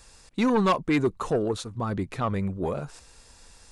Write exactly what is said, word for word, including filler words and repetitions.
You will not be the cause of my becoming worse.